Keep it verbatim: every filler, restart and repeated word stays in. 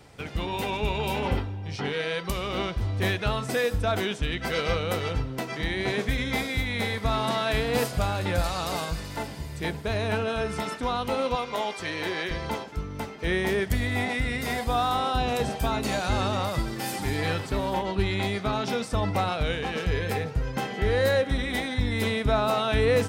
J'aime tes danses et ta musique. Et viva España, tes belles histoires romantiques. Et viva España, sur ton rivage sans pareil. Et viva España.